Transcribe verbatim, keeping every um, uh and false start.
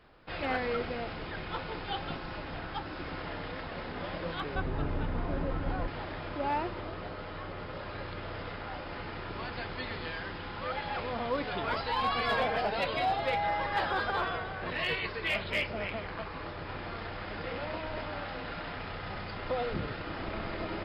scary is it? Where? Why is that bigger there? Oh, it's bigger. It's bigger.